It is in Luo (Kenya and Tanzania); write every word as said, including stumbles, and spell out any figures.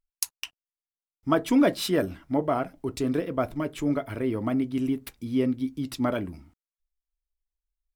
Machunga achiel mobar otenore e bath machunga ariyo manigi lith yien gi it maralum.